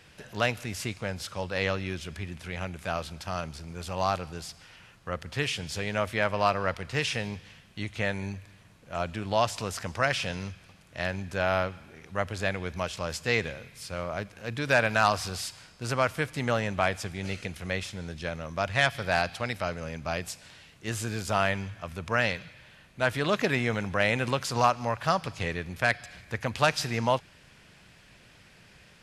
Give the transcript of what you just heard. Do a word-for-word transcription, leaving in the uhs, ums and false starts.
lengthy sequence called A L Us repeated three hundred thousand times, and there's a lot of this repetition. So, you know, if you have a lot of repetition, you can uh, do lossless compression and uh, represent it with much less data. So I, I do that analysis. There's about fifty million bytes of unique information in the genome. About half of that, twenty-five million bytes, is the design of the brain. Now, if you look at a human brain, it looks a lot more complicated. In fact, the complexity mul-